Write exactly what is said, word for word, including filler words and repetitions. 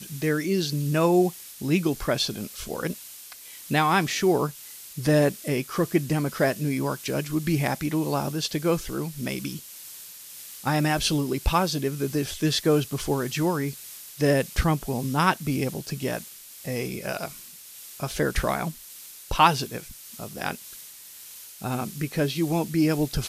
there is no legal precedent for it. Now, I'm sure that a crooked Democrat New York judge would be happy to allow this to go through, maybe. I am absolutely positive that if this goes before a jury, that Trump will not be able to get a uh, a fair trial. Positive of that. Uh, because you won't be able to